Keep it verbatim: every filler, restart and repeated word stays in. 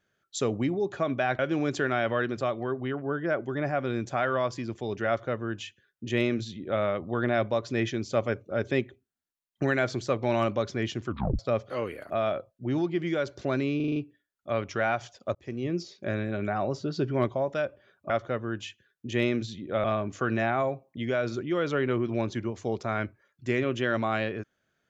So we will come back. Evan Winter and I have already been talking. We're we're we're gonna we're gonna have an entire off season full of draft coverage. James, uh, we're gonna have Bucks Nation stuff. I I think we're gonna have some stuff going on at Bucks Nation for stuff. Oh yeah. Uh, we will give you guys plenty of draft opinions and analysis, if you want to call it that. Draft coverage. James, um, for now, you guys you guys already know who the ones who do it full time. Daniel Jeremiah is